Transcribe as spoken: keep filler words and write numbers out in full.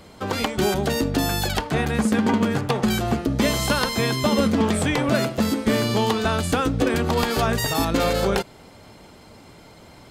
En ese momento piensa que todo es posible, que con la sangre nueva está la fuerza.